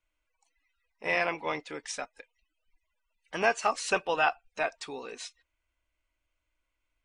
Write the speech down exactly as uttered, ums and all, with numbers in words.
And I'm going to accept it. And that's how simple that, that tool is.